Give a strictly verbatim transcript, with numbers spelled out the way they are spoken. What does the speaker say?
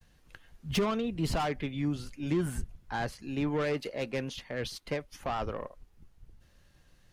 Johnny decides to use Liz as leverage against her stepfather.